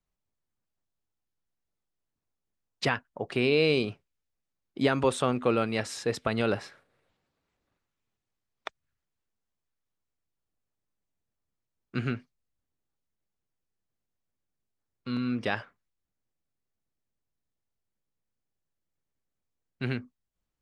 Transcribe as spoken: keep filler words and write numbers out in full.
Ya, ok. Y ambos son colonias españolas. Ujú. Mm, ya. Ujú.